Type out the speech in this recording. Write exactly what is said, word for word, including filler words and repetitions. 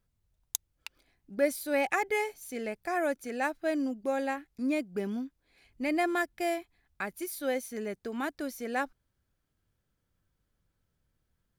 Gbe sue aɖe si le karɔti la ƒe nugbɔ la nye gbemu. Nenema ke ati sue si le tomatosi la